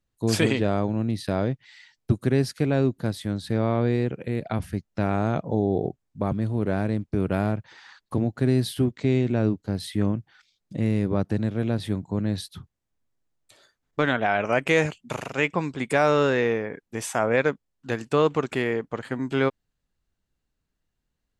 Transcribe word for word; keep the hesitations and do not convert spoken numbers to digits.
cosas Sí. ya uno ni sabe. ¿Tú crees que la educación se va a ver eh, afectada o va a mejorar, empeorar? ¿Cómo crees tú que la educación eh, va a tener relación con esto? Bueno, la verdad que es re complicado de, de saber del todo porque, por ejemplo,